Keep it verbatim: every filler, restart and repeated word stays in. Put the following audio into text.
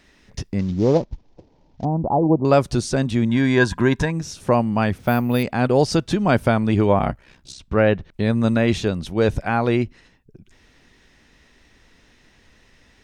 in Europe. And I would love to send you New Year's greetings from my family and also to my family who are spread in the nations with Ali.